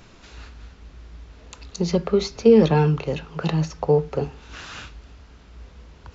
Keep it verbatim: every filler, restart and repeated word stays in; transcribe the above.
запусти рамблер гороскопы